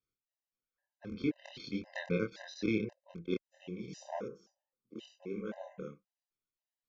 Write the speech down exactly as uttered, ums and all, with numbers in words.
Angeblich liegt der F C in dem Chemiessalz nicht nebeneinander.